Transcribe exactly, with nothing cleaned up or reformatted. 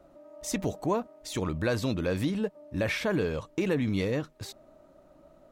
C'est pourquoi, sur le blason de la ville, la chaleur et la lumière